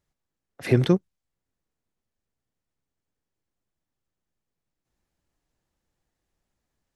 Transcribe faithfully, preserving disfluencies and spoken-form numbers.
فهمته؟